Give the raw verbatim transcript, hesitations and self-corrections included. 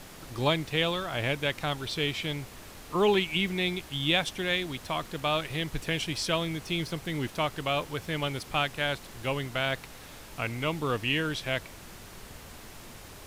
Glenn Taylor, I had that conversation early evening yesterday. We talked about him potentially selling the team, something we've talked about with him on this podcast going back a number of years. Heck,